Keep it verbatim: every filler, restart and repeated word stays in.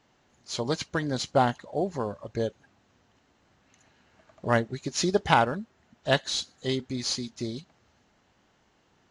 So let's bring this back over a bit. All right, we can see the pattern, X, A, B, C, D.